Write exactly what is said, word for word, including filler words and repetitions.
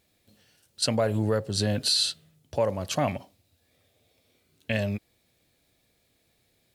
somebody who represents part of my trauma. And